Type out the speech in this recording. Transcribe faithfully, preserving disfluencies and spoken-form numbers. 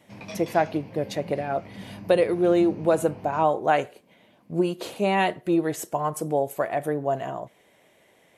TikTok, you can go check it out. But it really was about like, we can't be responsible for everyone else.